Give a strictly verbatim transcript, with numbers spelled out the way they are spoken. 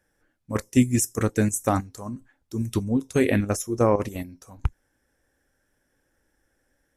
Mortigis protestanton dum tumultoj en la Suda Oriento.